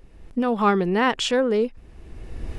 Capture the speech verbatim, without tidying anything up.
No harm in that, surely.